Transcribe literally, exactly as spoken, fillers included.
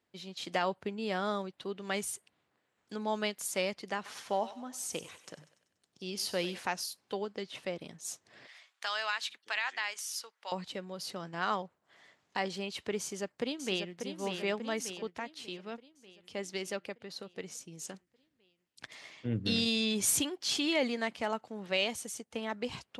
a gente dá opinião e tudo, mas no momento certo e da forma certa. Isso aí faz toda a diferença. Então, eu acho que para dar esse suporte emocional, a gente precisa primeiro desenvolver uma escuta ativa, que às vezes é o que a pessoa precisa. Uhum. E sentir ali naquela conversa se tem abertura